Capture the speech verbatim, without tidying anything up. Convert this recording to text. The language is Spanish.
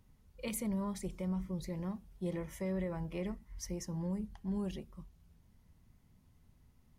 Ese nuevo sistema funcionó y el orfebre banquero se hizo muy, muy rico.